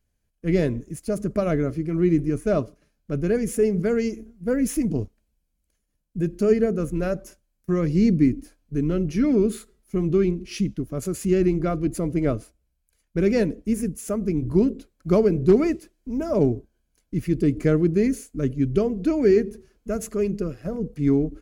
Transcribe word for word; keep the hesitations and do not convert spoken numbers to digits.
Again, it's just a paragraph. You can read it yourself. But the Rebbe is saying very, very simple. The Torah does not prohibit the non-Jews from doing shituf, associating God with something else. But again, is it something good? Go and do it? No. If you take care with this, like you don't do it, that's going to help you